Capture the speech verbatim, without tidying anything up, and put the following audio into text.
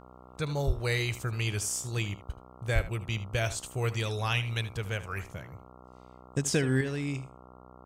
optimal way for me to sleep that would be best for the alignment of everything? It's a really